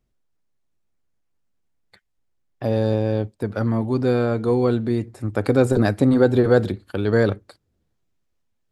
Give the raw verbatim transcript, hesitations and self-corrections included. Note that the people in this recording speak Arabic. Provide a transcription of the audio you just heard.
آه بتبقى موجودة جوه البيت. انت كده زنقتني بدري بدري، خلي بالك.